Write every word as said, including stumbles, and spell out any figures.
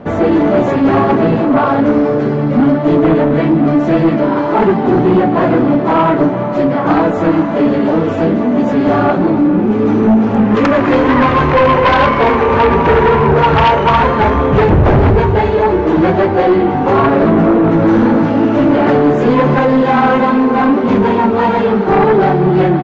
கல்யாணம் நம் இதயம் வரையும் கோலம்